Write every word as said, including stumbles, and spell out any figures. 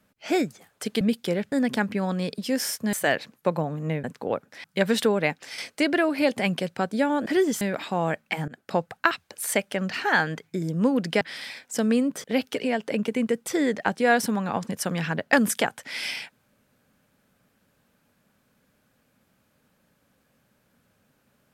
Hej! Tycker mycket Replina Campioni just nu ser på gång nu ett går. Jag förstår det. Det beror helt enkelt på att jag precis nu har en pop-up second hand i Modga. Så min t- räcker helt enkelt inte tid att göra så många avsnitt som jag hade önskat.